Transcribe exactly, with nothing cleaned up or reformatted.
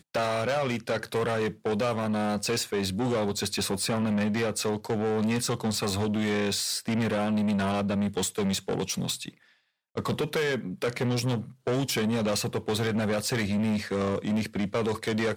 tá realita, ktorá je podávaná cez Facebook alebo cez tie sociálne médiá celkovo, niecelkom sa zhoduje s tými reálnymi náladami, postojmi spoločnosti. Ako toto je také možno poučenie, dá sa to pozrieť na viacerých iných, iných prípadoch, kedy